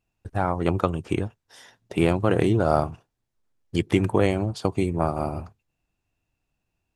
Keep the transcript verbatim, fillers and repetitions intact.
thao giảm cân này kia, thì em có để ý là nhịp tim của em á, sau khi mà